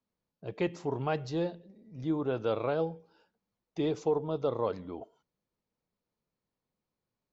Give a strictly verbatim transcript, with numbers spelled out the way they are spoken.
Aquest formatge, lliure d'arrel, té forma de rotllo.